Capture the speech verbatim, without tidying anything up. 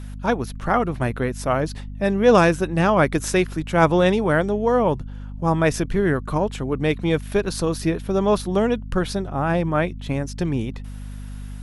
I was proud of my great size and realized that now I could safely travel anywhere in the world, while my superior culture would make me a fit associate for the most learned person I might chance to meet.